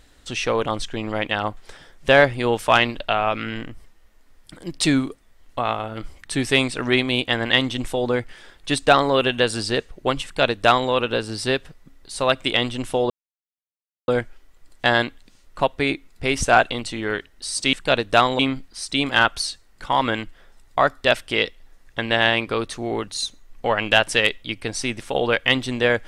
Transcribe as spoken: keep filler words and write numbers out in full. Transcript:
to show it on screen right now. There you will find um, two uh, two things, a README and an engine folder. Just download it as a zip. Once you've got it downloaded as a zip, select the engine folder and copy paste that into your Steam. You've got it download Steam Apps, Common, ArcDevKit, and then go towards, or and that's it. You can see the folder engine there.